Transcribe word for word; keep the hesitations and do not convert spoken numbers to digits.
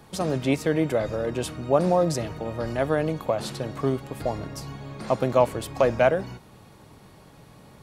On the G thirty driver are just one more example of our never-ending quest to improve performance, helping golfers play better,